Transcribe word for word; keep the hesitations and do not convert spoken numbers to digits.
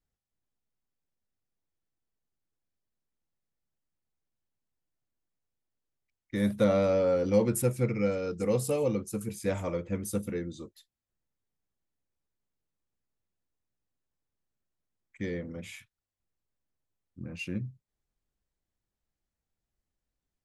يعني انت اللي هو بتسافر دراسة ولا بتسافر سياحة ولا بتحب تسافر ايه بالظبط؟ اوكي ماشي. ماشي.